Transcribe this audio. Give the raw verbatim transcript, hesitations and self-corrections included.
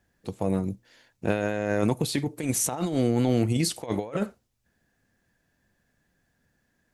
Tô falando. É, eu não consigo pensar num, num risco agora.